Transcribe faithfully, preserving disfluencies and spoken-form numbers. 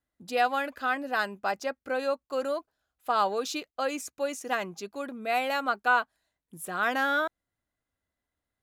जेवण खाण रांदपाचे प्रयोग करूंक फावोशी ऐसपैस रांदचीकूड मेळ्ळ्या म्हाका, जाणा?